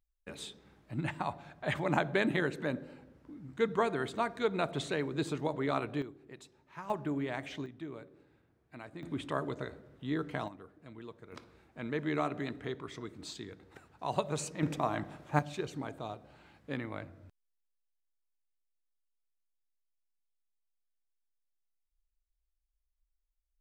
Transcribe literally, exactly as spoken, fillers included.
this. And now, when I've been here, it's been, good brother, it's not good enough to say, well, this is what we ought to do. It's how do we actually do it? And I think we start with a year calendar and we look at it. And maybe it ought to be in paper so we can see it all at the same time. That's just my thought. Anyway.